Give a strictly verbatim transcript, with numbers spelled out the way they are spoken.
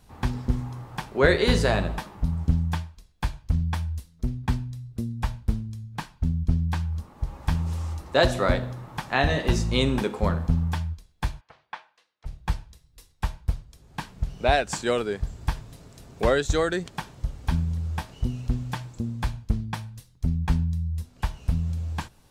Where is Anna? That's right. Anna is in the corner. That's Jordi. Where is Jordi?